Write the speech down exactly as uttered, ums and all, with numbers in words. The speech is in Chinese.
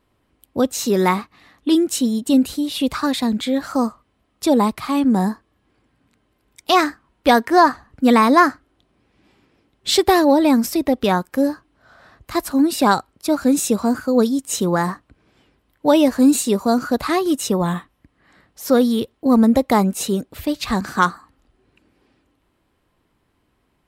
我起来，拎起一件 T 恤套上之后，就来开门。哎呀，表哥，你来了。是大我两岁的表哥，他从小就很喜欢和我一起玩，我也很喜欢和他一起玩，所以我们的感情非常好。